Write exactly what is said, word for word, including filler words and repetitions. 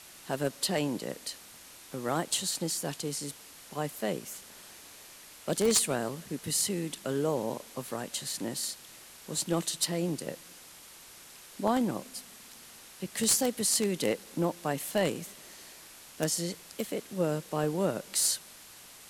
have obtained it. A righteousness that is, is by faith. But Israel, who pursued a law of righteousness, was not attained it. Why not? Because they pursued it not by faith, but as if it were by works.